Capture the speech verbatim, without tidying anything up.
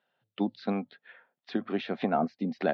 Dutzend zyprischer Finanzdienstleister